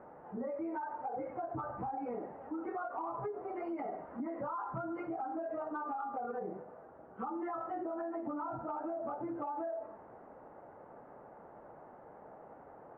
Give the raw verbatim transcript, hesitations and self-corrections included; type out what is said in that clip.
लेकिन अधिकतर पद खाली है, उनके पास ऑफिस भी नहीं है, ये डाक फंडे के अंदर से अपना काम कर रहे हैं। हमने अपने समय में गुलाब सागर, पति सागर